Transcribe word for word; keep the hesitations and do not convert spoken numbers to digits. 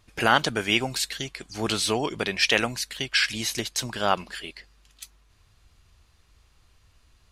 geplante Bewegungskrieg wurde so über den Stellungskrieg schließlich zum Grabenkrieg.